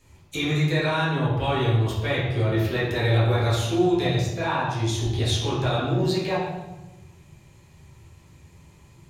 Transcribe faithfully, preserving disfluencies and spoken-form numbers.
Il Mediterraneo poi è uno specchio a riflettere la guerra a sud e le stragi su chi ascolta la musica